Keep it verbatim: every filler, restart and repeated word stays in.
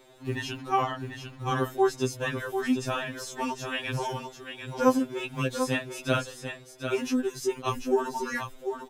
Division car, division car, forced to spend your free time sweltering at home doesn't make much sense, does it? Introducing affordable, affordable